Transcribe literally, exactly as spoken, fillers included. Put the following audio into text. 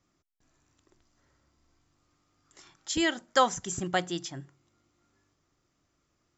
чертовски симпатичен